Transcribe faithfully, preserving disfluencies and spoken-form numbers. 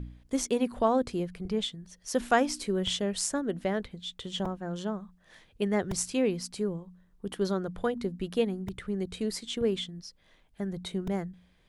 This inequality of conditions sufficed to assure some advantage to Jean Valjean in that mysterious duel which was on the point of beginning between the two situations and the two men.